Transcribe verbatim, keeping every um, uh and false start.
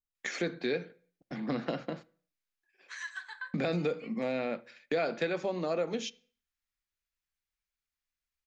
Küfretti. Ben de e, ya telefonla aramış.